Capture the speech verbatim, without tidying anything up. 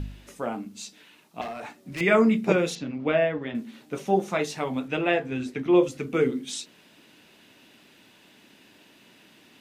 France. Uh, the only person wearing the full face helmet, the leathers, the gloves, the boots,